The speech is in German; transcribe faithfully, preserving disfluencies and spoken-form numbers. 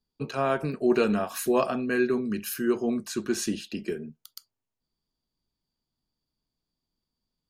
Tagen oder nach Voranmeldung mit Führung zu besichtigen.